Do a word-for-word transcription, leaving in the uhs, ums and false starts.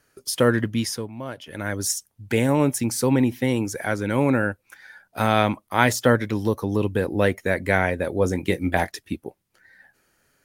started to be so much, and I was balancing so many things as an owner, um, I started to look a little bit like that guy that wasn't getting back to people.